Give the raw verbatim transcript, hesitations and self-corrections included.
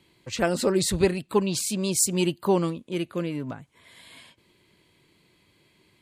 C'erano solo i super ricconissimissimi ricconi, i ricconi di Dubai.